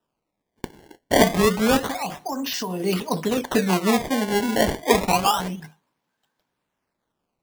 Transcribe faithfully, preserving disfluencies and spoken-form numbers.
Er plädierte auf unschuldig und legte Berufung gegen das Urteil ein.